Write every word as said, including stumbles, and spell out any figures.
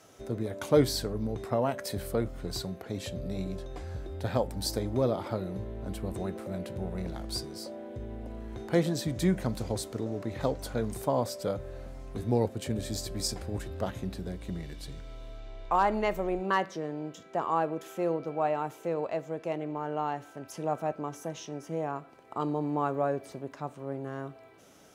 There'll be a closer and more proactive focus on patient need to help them stay well at home and to avoid preventable relapses. Patients who do come to hospital will be helped home faster with more opportunities to be supported back into their community. I never imagined that I would feel the way I feel ever again in my life until I've had my sessions here. I'm on my road to recovery now.